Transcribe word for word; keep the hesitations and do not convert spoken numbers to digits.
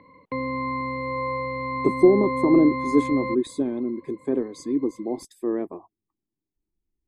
The former prominent position of Lucerne in the Confederacy was lost forever.